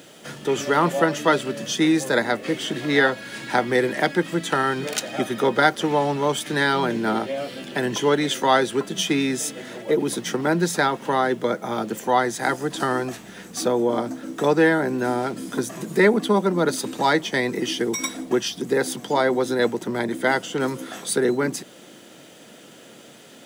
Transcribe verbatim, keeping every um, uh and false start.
Those round French fries with the cheese that I have pictured here have made an epic return. You could go back to Roll and Roaster now and uh, and enjoy these fries with the cheese. It was a tremendous outcry, but uh, the fries have returned. So uh, go there, and because uh, they were talking about a supply chain issue, which their supplier wasn't able to manufacture them, so they went to